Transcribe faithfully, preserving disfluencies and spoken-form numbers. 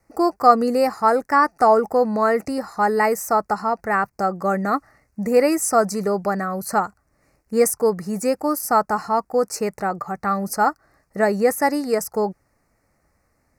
को कमीले हल्का तौलको मल्टिहललाई सतह प्राप्त गर्न धेरै सजिलो बनाउँछ, यसको भिजेको सतहको क्षेत्र घटाउँछ र यसरी यसको